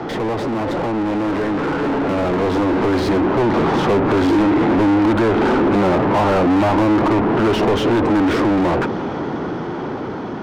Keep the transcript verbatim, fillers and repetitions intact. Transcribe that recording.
Саласын ашқан менен жең өзінің президент болды. Сол президент бүгінгі де маған көп үлес қосып еді, мен шуыма.